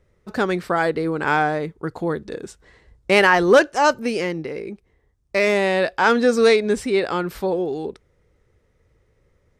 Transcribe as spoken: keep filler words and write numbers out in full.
Upcoming Friday when I record this. And I looked up the ending and I'm just waiting to see it unfold.